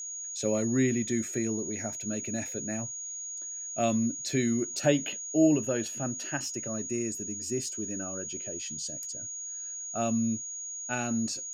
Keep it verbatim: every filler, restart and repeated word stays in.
So I really do feel that we have to make an effort now um, to take all of those fantastic ideas that exist within our education sector um, and